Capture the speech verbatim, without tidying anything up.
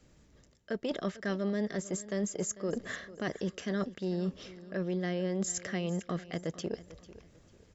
A bit of government assistance is good, but it cannot be a reliance kind of attitude.